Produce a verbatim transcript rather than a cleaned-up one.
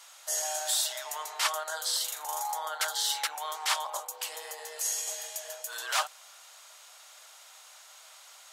See one more, now see one more, now see one more, okay. But I